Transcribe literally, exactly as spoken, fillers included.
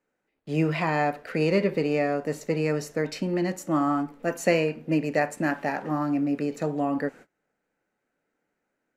You have created a video. This video is thirteen minutes long. Let's say maybe that's not that long and maybe it's a longer.